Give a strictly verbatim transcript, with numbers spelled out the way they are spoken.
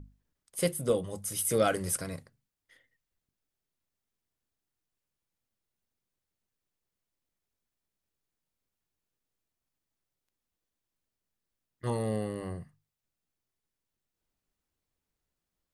節度を持つ必要があるんですかね。うーん。